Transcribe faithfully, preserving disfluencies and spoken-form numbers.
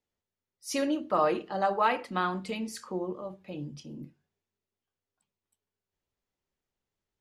Si unì poi alla White Mountain School of Painting.